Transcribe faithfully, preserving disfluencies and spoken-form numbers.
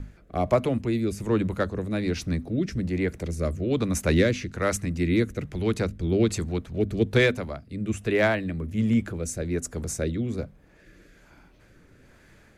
А потом появился вроде бы как уравновешенный Кучма, директор завода, настоящий красный директор, плоть от плоти вот, вот, вот этого индустриального великого Советского Союза.